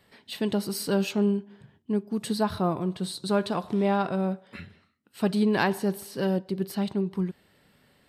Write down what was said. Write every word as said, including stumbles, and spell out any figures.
Ich finde, das ist äh, schon eine gute Sache und das sollte auch mehr äh, verdienen als jetzt äh, die Bezeichnung Bulle.